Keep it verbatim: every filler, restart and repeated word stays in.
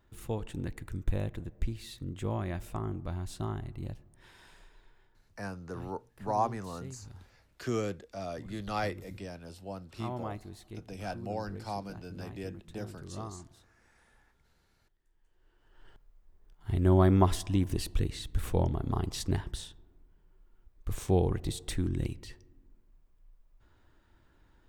fortune that could compare to the peace and joy I found by her side, yet... And the R- Romulans could uh, unite again as one people, that they had more in common than they did differences. I know I must leave this place before my mind snaps, before it is too late.